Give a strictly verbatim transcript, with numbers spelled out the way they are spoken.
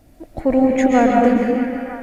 куруучулардын